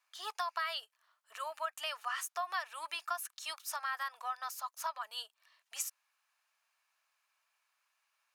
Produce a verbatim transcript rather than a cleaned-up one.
के तपाईँ रोबोटले वास्तवमा रुबिकस क्युब समाधान गर्न सक्छ भनी विश्वास